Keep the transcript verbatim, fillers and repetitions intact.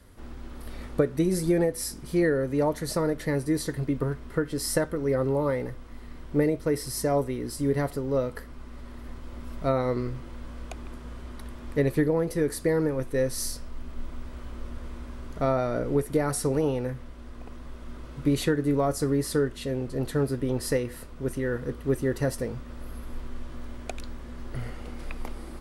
But these units here, the ultrasonic transducer, can be pur purchased separately online. Many places sell these. You would have to look. Um, and if you're going to experiment with this uh, with gasoline, be sure to do lots of research in, in terms of being safe with your with your testing.